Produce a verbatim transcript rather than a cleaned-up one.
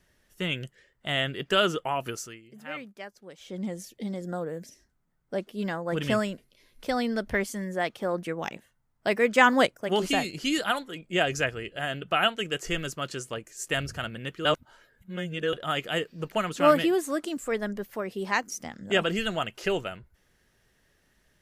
thing, and it does obviously. It's have... very Death Wish in his in his motives, like you know, like killing killing the persons that killed your wife. Like, or John Wick, like well, you he, said. he, I don't think, yeah, exactly, and but I don't think that's him as much as like Stem's kind of manipulating. Like, I, the point I was trying well, to make. Well, he was looking for them before he had Stem. Though. Yeah, but he didn't want to kill them.